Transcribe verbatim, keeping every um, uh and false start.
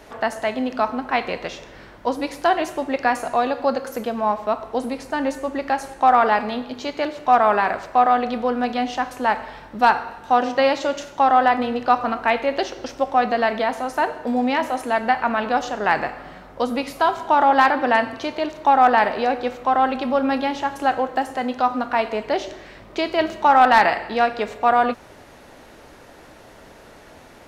o'rtasidagi nikohni qayd etish. O'zbekiston Respublikasi Oila kodeksiga muvofiq O'zbekiston Respublikasi fuqarolarining chet el fuqarolari, fuqaroligi bo'lmagan shaxslar va xorijda yashovchi fuqarolarning nikohini qayd etish ushbu qoidalarga asosan umumiy asoslarda amalga oshiriladi. O'zbekiston fuqarolari bilan chet el fuqarolari yoki fuqaroligi bo'lmagan shaxslar o'rtasida nikohni qayd etish, chet el fuqarolari yoki fuqarolik